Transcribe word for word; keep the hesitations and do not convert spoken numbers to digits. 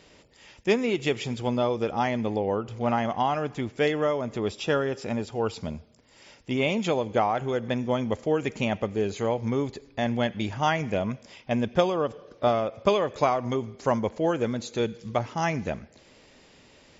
Then the Egyptians will know that I am the Lord, when I am honored through Pharaoh and through his chariots and his horsemen." The angel of God, who had been going before the camp of Israel, moved and went behind them, and the pillar of uh, pillar of cloud moved from before them and stood behind them.